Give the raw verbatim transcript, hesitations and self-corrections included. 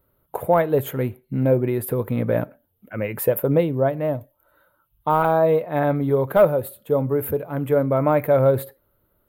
quite literally nobody is talking about. I mean, except for me right now. I am your co-host, John Bruford. I'm joined by my co-host,